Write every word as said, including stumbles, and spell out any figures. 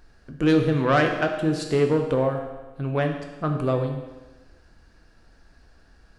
It blew him right up to the stable door, and went on blowing.